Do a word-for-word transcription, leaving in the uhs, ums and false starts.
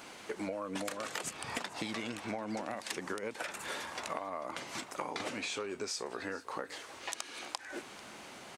get more and more heating, more and more off the grid. Uh, oh, let me show you this over here quick.